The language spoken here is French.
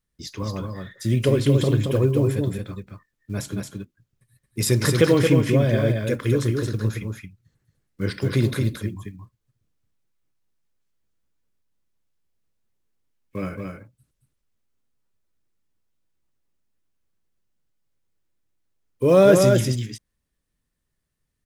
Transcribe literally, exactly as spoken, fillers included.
L'histoire, euh, c'est Victor, c'est l'histoire de Victor Hugo, en fait, au fait, au départ. Masque, masque de. Et c'est un très très bon film, tu vois. Avec Caprio, c'est un très très bon film. Mais je trouve qu'il est très très bon film. Ouais, ouais. Ouais, c'est difficile.